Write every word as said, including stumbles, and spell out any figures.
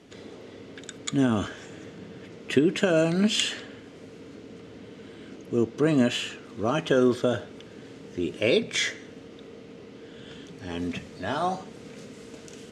Now, two turns will bring us right over the edge, and now